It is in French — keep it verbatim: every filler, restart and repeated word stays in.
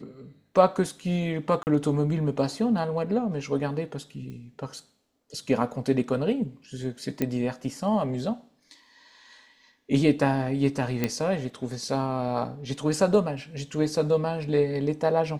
Pas que ce qui, pas que l'automobile me passionne, hein, loin de là, mais je regardais parce qu'il parce, parce qu'il racontait des conneries. Je- C'était divertissant, amusant. Et il est, à- il est arrivé ça, et j'ai trouvé ça, j'ai trouvé ça dommage. J'ai trouvé ça dommage l'é- l'étalage en